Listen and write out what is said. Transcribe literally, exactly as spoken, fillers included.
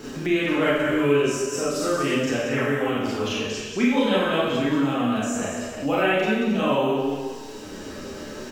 being director who is subservient to everyone's wishes. We will never know because we were not on that set. What I do know